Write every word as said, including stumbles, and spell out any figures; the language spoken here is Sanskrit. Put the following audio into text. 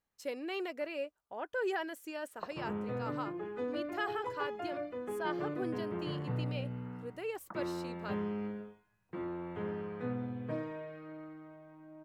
चेन्नैनगरे आटोयानस्य सहयात्रिकाः मिथः खाद्यं सहभुञ्जन्ति इति मे हृदयस्पर्शि भाति।